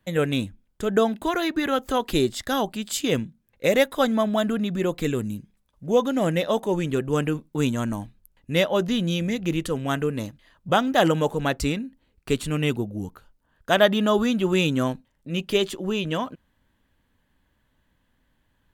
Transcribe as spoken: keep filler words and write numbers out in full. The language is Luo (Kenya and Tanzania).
Penjo ni, to dong koro ibiro tho kech ka ok ichiem? Ere kony ma mwandu ni biro keloni? Guogno ne ok owinjo duond winyono. Ne odhi nyime gi rito mwandune. Bang' ndalo moko matin, kech nonego guok. Kata dino winj winyo, nikech winyo